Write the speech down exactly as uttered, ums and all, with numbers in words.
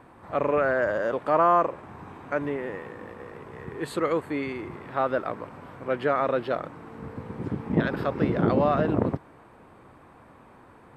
القرار أن يسرعوا في هذا الأمر رجاء رجاء، يعني خطية عوائل